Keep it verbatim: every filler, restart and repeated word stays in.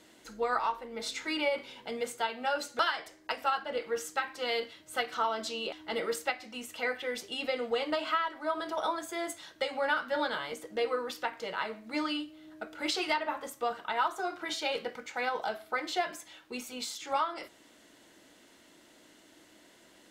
were often mistreated and misdiagnosed, but I thought that it respected psychology and it respected these characters even when they had real mental illnesses. They were not villainized. They were respected. I really appreciate that about this book. I also appreciate the portrayal of friendships. We see strong